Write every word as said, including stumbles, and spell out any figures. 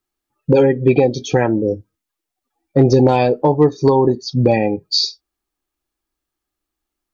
The earth began to tremble, and the Nile overflowed its banks.